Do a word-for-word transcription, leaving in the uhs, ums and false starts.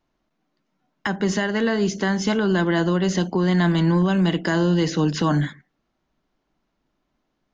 A pesar de la distancia, los labradores acuden a menudo al mercado de Solsona.